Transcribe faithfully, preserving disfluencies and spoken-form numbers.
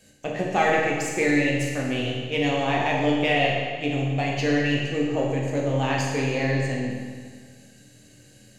a cathartic experience for me. You know, I, I look at, you know, my journey through COVID for the last three years and